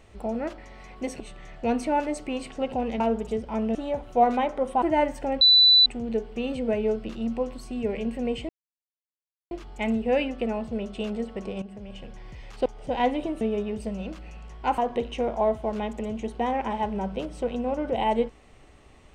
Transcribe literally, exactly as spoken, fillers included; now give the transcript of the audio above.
corner. This once you're on this page, click on file, which is under here for my profile. After that, it's going to the page where you'll be able to see your information, and here you can also make changes with the information. So, so as you can see, your username, a file picture, or for my Pinterest banner, I have nothing. So in order to add it,